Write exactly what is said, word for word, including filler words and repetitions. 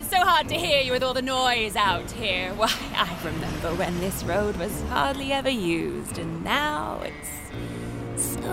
It's so hard to hear you with all the noise out here. Why, I remember when this road was hardly ever used, and now it's so